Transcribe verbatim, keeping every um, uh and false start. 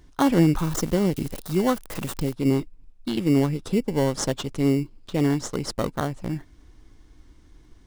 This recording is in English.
Utter impossibility that York could have taken it, even were he capable of such a thing, generously spoke Arthur.